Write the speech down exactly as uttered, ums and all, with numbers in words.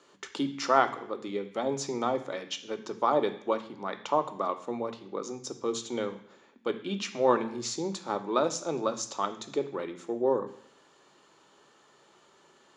to keep track of the advancing knife edge that divided what he might talk about from what he wasn't supposed to know. But each morning he seemed to have less and less time to get ready for work.